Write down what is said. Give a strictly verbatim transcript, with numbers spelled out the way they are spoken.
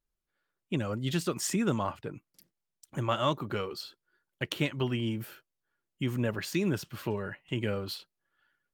you know, and you just don't see them often. And my uncle goes, I can't believe you've never seen this before. He goes,